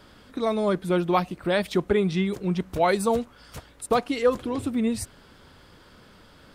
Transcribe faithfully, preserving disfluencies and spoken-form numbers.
Lá no episódio do Arccraft eu prendi um de Poison, só que eu trouxe o Vinícius